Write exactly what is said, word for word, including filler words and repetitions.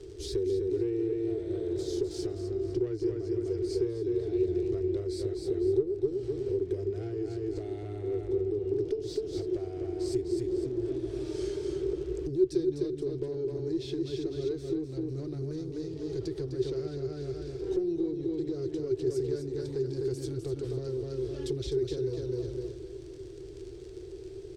célébrer le soixante-troisième anniversaire de l'indépendance du Congo, organisé par Congo pour tous hapa Sisi. Nyote ni watu ambao wameishi maisha marefu na umeona mengi katika maisha haya. Kongo imepiga hatua kiasi gani katika miaka sitini na tatu ambayo tunasherehekea leo?